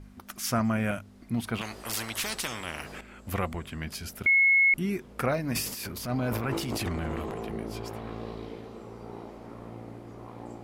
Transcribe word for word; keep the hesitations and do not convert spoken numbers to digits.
самое, ну, скажем, замечательное в работе медсестры и крайность, самая отвратительная в работе медсестры.